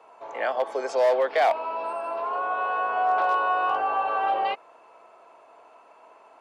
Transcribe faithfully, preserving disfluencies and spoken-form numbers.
you know, hopefully this will all work out.